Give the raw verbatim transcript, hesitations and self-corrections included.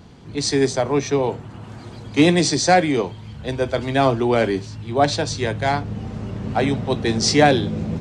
ese desarrollo que es necesario en determinados lugares. Y vaya si acá hay un potencial